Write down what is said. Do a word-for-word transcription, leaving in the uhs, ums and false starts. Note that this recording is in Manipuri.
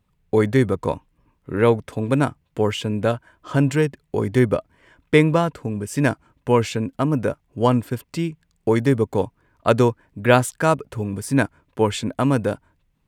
ꯑꯣꯏꯗꯣꯏꯕꯀꯣ ꯔꯧ ꯊꯣꯡꯕꯅ ꯄꯣꯔꯁꯟꯗ ꯍꯟꯗ꯭ꯔꯦꯗ ꯑꯣꯏꯗꯣꯏꯕ ꯄꯦꯡꯕꯥ ꯊꯣꯡꯕꯁꯤꯅ ꯄꯣꯔꯁꯟ ꯑꯃꯗ ꯋꯥꯟ ꯐꯤꯐꯇꯤ ꯑꯣꯏꯗꯣꯏꯕꯀꯣ ꯑꯗꯣ ꯒ꯭ꯔꯥꯁ ꯀꯥꯞ ꯊꯣꯡꯕꯁꯤꯅ ꯄꯣꯔꯁꯟ ꯑꯃꯗ